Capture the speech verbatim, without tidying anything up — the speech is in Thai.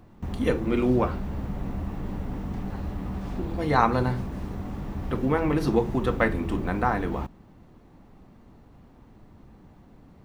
เกียกูไม่รู้อ่ะกูพยายามแล้วนะแต่กูแม่งไม่รู้สึกว่ากูจะไปถึงจุดนั้นได้เลยว่ะ